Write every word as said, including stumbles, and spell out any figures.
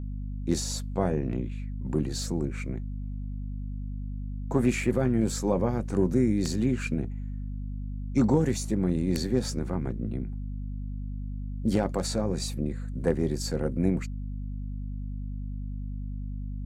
из спальней были слышны. К увещеванию слова, труды излишны, и горести мои известны вам одним. Я опасалась в них довериться родным,